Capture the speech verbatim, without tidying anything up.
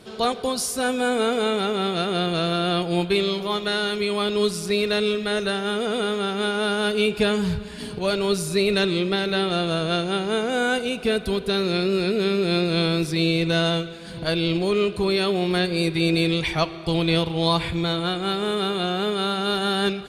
تشقق السماء بالغمام ونزل الملائكة ونزل الملائكة تنزيلا الملك يومئذ الحق للرحمن